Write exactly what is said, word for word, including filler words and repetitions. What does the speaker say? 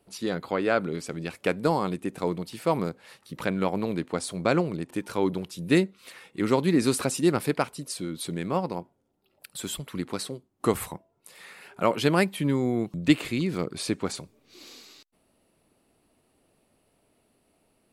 incroyable, ça veut dire quatre dents, hein, les tétraodontiformes, qui prennent leur nom des poissons ballons, les tétraodontidés. Et aujourd'hui, les ostracidés ben, fait partie de ce, ce même ordre. Ce sont tous les poissons coffres. Alors, j'aimerais que tu nous décrives ces poissons.